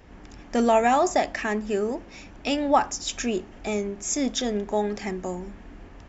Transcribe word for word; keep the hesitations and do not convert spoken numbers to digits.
The Laurels At Cairnhill Eng Watt Street and Ci Zheng Gong Temple